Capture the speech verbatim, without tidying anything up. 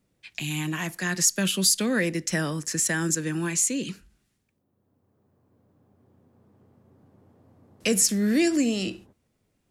And I've got a special story to tell to Sounds of N Y C. It's really